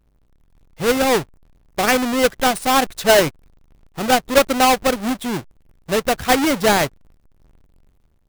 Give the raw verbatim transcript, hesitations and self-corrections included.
हे यौ, पानि में एकटा शार्क छैक। हमरा तुरंत नाव पर घींचू, नहीं तऽ खाइए जायत।